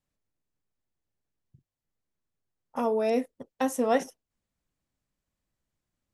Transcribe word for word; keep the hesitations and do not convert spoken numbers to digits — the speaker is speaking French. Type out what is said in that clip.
Ah ouais. Ah, c'est vrai.